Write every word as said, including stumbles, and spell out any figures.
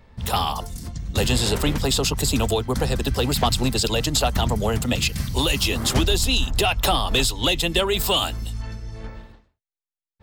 com. Legends is a free-to-play social casino. Void where prohibited. Play responsibly. Visit legends dot com for more information. Legends with a Z dot com is legendary fun.